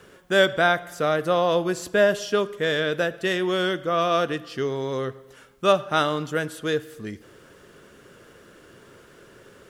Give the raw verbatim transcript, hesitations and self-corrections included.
Their backsides all with special care that day were guarded sure. The hounds ran swiftly